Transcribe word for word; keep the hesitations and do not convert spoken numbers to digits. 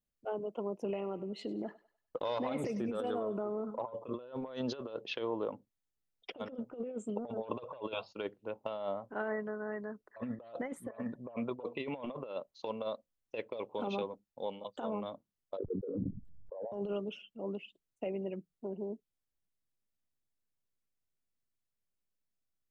Ben de tam hatırlayamadım şimdi. Aa, Neyse hangisiydi güzel acaba? oldu ama. Hatırlayamayınca da şey oluyorum. Hani Takılıp kalıyorsun değil kafam mi? orada kalıyor sürekli. Ha. Aynen aynen. Ben, ben, Neyse ben, ben bir bakayım ona da sonra tekrar tamam konuşalım. Ondan tamam. sonra halledelim. Tamam. Olur olur olur. Sevinirim. Hı hı.